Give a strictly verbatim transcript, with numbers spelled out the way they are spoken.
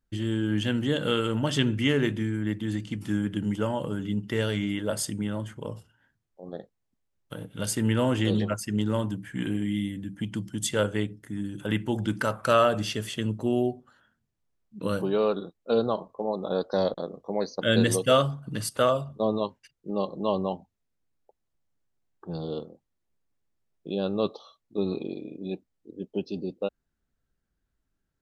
Je- j'aime bien, euh, moi j'aime bien les deux, les deux équipes de, de Milan, euh, l'Inter et l'A C Milan, tu vois. Ouais, Ouais, l'A C Milan, j'ai ouais, aimé j'aime. l'A C Milan depuis, euh, depuis tout petit avec, euh, à l'époque de Kaka, de Shevchenko, ouais. Puyol, euh, non, comment, euh, Ka- euh, comment il Euh, s'appelle l'autre? Nesta, Nesta, Non, non, non, non, non. Euh, il y a un autre, de, les, les petits détails.